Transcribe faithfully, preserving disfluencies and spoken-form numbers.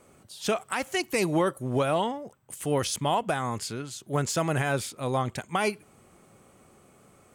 So I think they work well for small balances when someone has a long time. My